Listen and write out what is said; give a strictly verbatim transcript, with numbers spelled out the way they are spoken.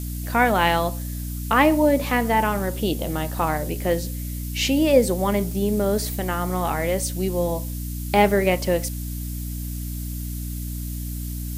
Carlisle, I would have that on repeat in my car because she is one of the most phenomenal artists we will ever get to experience.